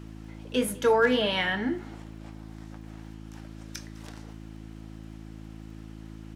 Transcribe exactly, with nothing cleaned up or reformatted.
is Dorianne.